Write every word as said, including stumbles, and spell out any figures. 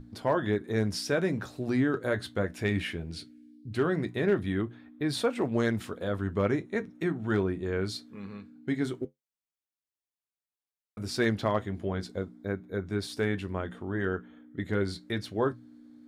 target and setting clear expectations during the interview is such a win for everybody. It it really is. Mm-hmm. Because the same talking points at, at, at this stage of my career, because it's worked